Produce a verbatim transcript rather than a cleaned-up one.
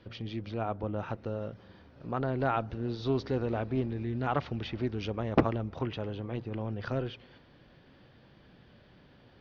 باش نجيب لاعب ولا حتى معناها لاعب زوز ثلاثة لاعبين اللي نعرفهم باش يفيدوا الجمعية، بحاول ما ندخلش على جمعيتي ولا اني خارج.